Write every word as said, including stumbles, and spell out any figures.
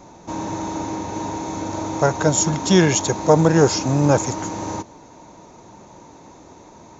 проконсультируешься помрешь на фиг